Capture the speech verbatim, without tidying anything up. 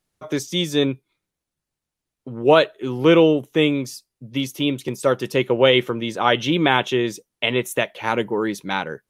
this season what little things these teams can start to take away from these I G matches, and it's that categories matter.